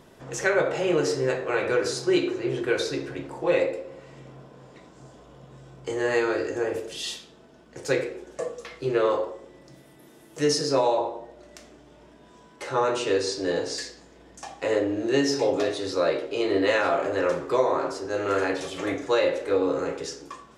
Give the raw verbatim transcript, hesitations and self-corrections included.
It's kind of a pain listening to that when I go to sleep, because I usually go to sleep pretty quick. And then I, and I it's like, you know, this is all consciousness, and this whole bitch is like in and out, and then I'm gone. So then I just replay it to go and like just